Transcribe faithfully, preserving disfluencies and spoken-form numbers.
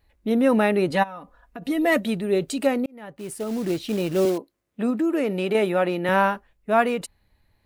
မြေမြုပ်မိုင်းတွေကြောင့်အပြစ်မဲ့ပြည်သူတွေထိခိုက်နစ်နာသေဆုံးမှုတွေရှိနေလို့လူထုတွေနေတဲ့ရွာတွေနာရွာတွေ